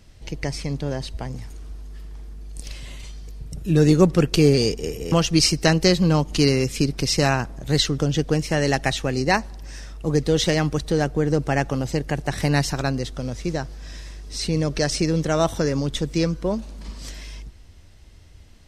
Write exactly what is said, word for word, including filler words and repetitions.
que casi en toda España. Lo digo porque somos visitantes, no quiere decir que sea consecuencia de la casualidad o que todos se hayan puesto de acuerdo para conocer Cartagena, esa gran desconocida, sino que ha sido un trabajo de mucho tiempo.